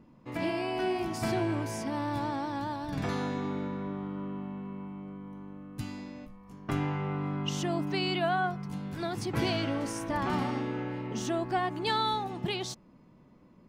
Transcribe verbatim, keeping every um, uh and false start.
Шел вперед, но теперь устал, жег огнем пришел.